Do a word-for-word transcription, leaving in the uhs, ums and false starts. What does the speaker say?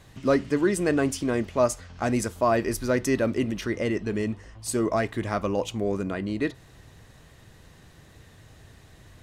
Like, the reason they're ninety-nine plus and these are five is because I did um, inventory edit them in so I could have a lot more than I needed.